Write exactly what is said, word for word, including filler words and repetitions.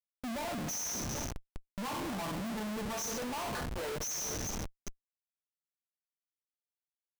Legs. One won when he was at the marketplace.